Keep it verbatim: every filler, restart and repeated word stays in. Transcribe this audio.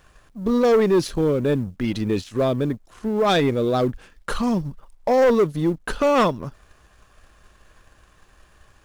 blowing his horn and beating his drum and crying aloud, "Come, all of you, come!"